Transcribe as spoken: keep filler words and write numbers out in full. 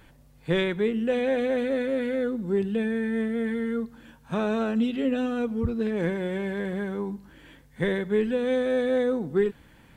Hebeleu, beleu, anirena burdeu. Hebeleu, beleu.